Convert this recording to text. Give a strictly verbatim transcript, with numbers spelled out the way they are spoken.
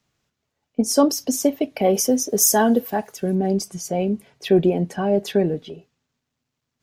In some specific cases, a sound effect remains the same through the entire trilogy.